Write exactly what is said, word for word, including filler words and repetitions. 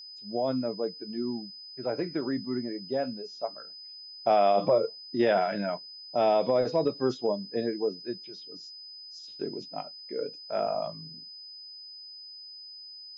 it's one of like the new, because I think they're rebooting it again this summer. Uh, but yeah, I know. Uh, but I saw the first one and it was it just was it was not good. Um,